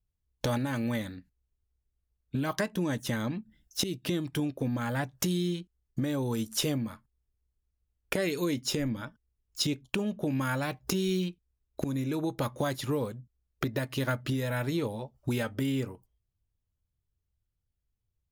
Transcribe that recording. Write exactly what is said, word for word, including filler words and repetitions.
Ton angwen. Loke tung acam ci ikem tung kumal atir me o i cema. Ka i o i cema, cik tung kumal atir kun ilubo Pakwach Road pi dakika pyera aryo wi abiro.